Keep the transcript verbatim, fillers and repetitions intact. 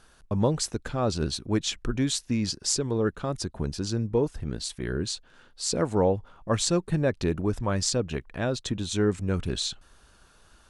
Amongst the causes which produce these similar consequences in both hemispheres, several are so connected with my subject as to deserve notice.